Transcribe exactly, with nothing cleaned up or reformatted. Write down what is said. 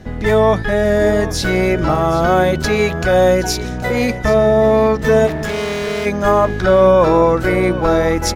your heads, ye mighty gates, behold the King of glory waits.